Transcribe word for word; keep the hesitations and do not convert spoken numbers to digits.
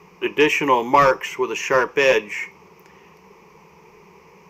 additional marks with a sharp edge